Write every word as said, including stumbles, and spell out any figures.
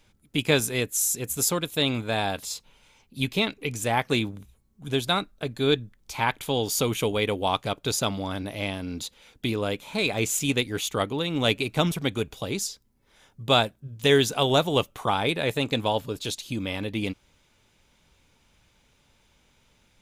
because it's it's the sort of thing that you can't exactly, there's not a good tactful social way to walk up to someone and be like, hey, I see that you're struggling. Like, it comes from a good place, but there's a level of pride, I think, involved with just humanity and